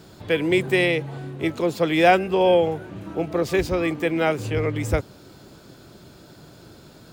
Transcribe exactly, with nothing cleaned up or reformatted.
Permite ir consolidando un proceso de internacionalización.